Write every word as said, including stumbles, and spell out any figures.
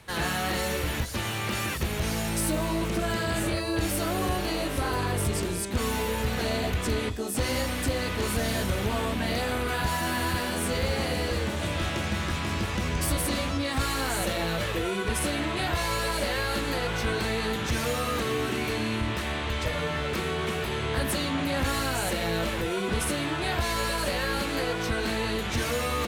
Sing your heart out, literally, Jody.